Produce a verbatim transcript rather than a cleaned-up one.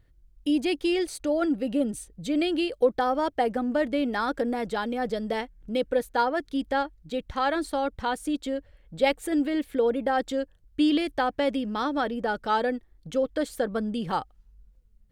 Ezekiel stone Wiggins, जि'नें गी Ottawa पैगम्बर दे नांऽ कन्नै जानेआ जंदा ऐ, ने प्रस्तावत कीता जे ठारां सौ ठासी च जैक्सनविल, फ्लोरिडा च पीले तापै दी महामारी दा कारण जोतश सरबंधी हा।